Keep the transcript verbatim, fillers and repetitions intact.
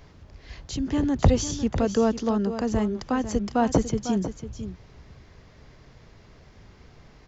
чемпионат россии по дуатлону казань двадцать двадцать один